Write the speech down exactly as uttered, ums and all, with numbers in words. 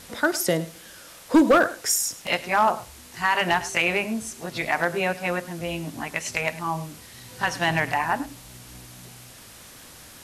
person who works. If y'all had enough savings, would you ever be okay with him being like a stay-at-home husband or dad?